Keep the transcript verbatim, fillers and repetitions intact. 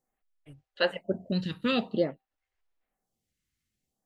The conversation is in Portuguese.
Fazer por conta própria?